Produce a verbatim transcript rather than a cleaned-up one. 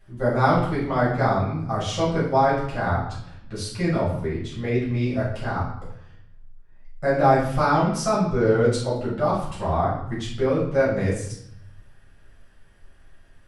Then out with my gun, I shot a white cat, the skin of which made me a cap. And I found some birds of the dove tribe which built their nests